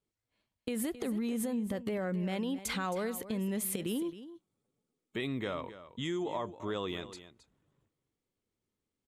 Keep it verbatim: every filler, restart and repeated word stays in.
Is it the reason that there are many towers in the city? Bingo! You are brilliant.